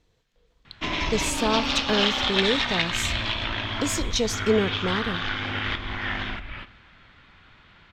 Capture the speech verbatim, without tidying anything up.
The soft earth beneath us isn't just inert matter.